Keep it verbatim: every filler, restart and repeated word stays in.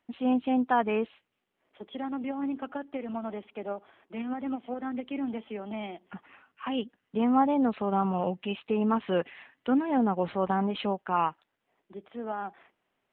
支援センターです。そちらの病院にかかっているものですけど、電話でも相談できるんですよね。あ、はい、電話での相談もお受けしています。どのようなご相談でしょうか。実は